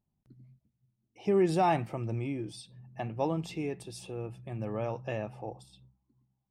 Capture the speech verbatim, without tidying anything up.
He resigned from the Meuse and volunteered to serve in the Royal Air Force.